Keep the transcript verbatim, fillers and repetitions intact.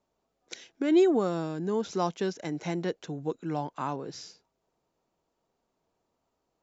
Many were no slouches and tended to work long hours.